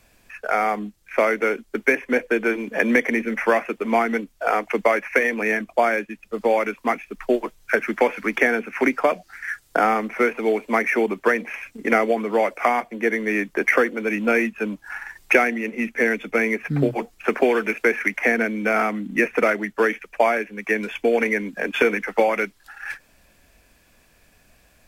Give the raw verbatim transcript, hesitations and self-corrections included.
Um, so the, the best method and, and mechanism for us at the moment um, for both family and players is to provide as much support as we possibly can as a footy club. Um, first of all, is make sure that Brent's, you know, on the right path and getting the, the treatment that he needs, and Jamie and his parents are being support, mm. supported as best we can. And um, yesterday we briefed the players, and again this morning, and, and certainly provided